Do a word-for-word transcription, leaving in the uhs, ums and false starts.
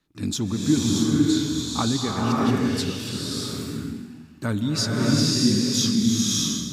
Denn so gebührt uns alle Gerechtigkeit zu erfüllen. Da ließ er ihn zu